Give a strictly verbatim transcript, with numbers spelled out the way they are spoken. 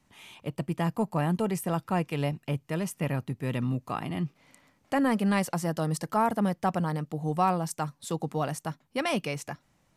että pitää koko ajan todistella kaikille, ettei ole stereotypioiden mukainen. Tänäänkin naisasiatoimisto Kaartamo ja Tapanainen puhuu vallasta, sukupuolesta ja meikeistä.